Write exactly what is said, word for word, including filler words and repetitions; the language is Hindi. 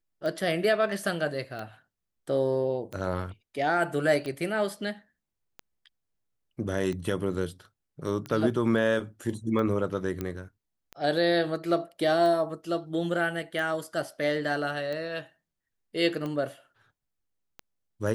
अच्छा, इंडिया पाकिस्तान का देखा तो हाँ क्या धुलाई की थी ना उसने। भाई जबरदस्त। तो तभी मतलब तो मैं फिर से मन हो रहा था देखने का। अरे मतलब क्या, मतलब बुमराह ने क्या उसका स्पेल डाला है। एक नंबर। भाई